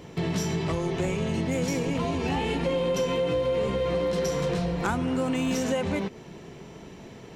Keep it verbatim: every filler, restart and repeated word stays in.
Oh baby, I'm gonna use every